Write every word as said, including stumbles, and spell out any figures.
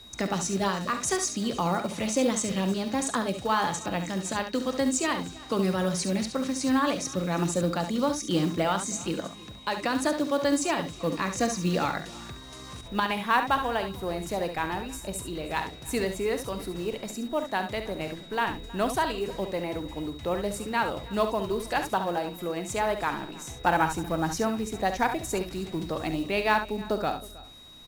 Capacidad. Access V R ofrece las herramientas adecuadas para alcanzar tu potencial, con evaluaciones profesionales, programas educativos y empleo asistido. Alcanza tu potencial con Access V R. Manejar bajo la influencia de cannabis es ilegal. Si decides consumir, es importante tener un plan. No salir o tener un conductor designado. No conduzcas bajo la influencia de cannabis. Para más información, visita traffic safety punto n y punto gov.